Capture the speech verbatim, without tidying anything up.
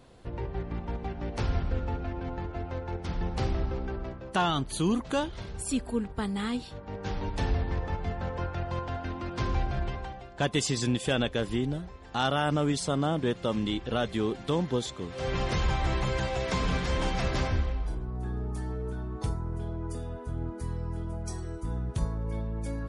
Tantsorika sy kolompanay. Katezizin'ny fianakaviana arahanao isan'andro eto amin'ny radio Don Bosco.